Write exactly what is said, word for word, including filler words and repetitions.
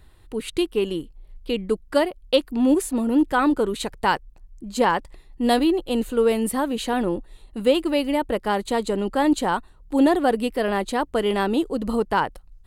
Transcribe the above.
पुष्टी केली की डुक्कर एक मूस म्हणून काम करू शकतात, ज्यात नवीन इन्फ्लुएंझा विषाणू वेगवेगळ्या प्रकारच्या जनुकांच्या पुनर्वर्गीकरणाच्या परिणामी उद्भवतात.